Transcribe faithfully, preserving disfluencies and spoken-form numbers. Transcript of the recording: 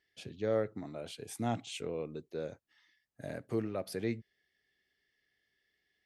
sig jerk, man lär sig snatch och lite eh, pull-ups i rygg.